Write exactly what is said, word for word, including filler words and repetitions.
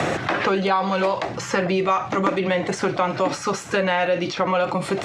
togliamolo, serviva probabilmente soltanto a sostenere, diciamo, la confezione